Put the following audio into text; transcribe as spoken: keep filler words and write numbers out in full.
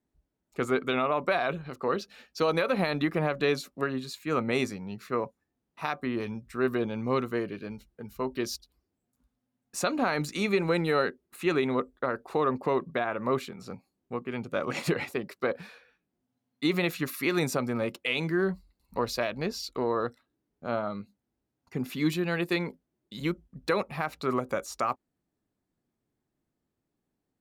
because they're not all bad, of course. So on the other hand, you can have days where you just feel amazing. You feel happy and driven and motivated and, and focused. Sometimes even when you're feeling what are quote unquote bad emotions, and we'll get into that later, I think. But even if you're feeling something like anger or sadness or um, confusion or anything, you don't have to let that stop.